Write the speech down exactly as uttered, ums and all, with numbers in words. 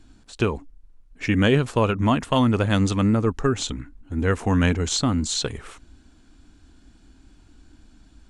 Still, she may have thought it might fall into the hands of another person, and therefore made her son safe.